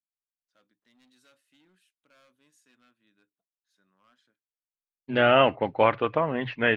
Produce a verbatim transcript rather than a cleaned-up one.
sabe? Tenha desafios para vencer na vida. Você não acha? Não, concordo totalmente, né?